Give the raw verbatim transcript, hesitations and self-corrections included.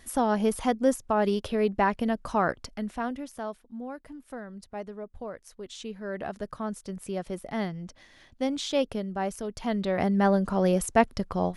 saw his headless body carried back in a cart and found herself more confirmed by the reports which she heard of the constancy of his end, than shaken by so tender and melancholy a spectacle.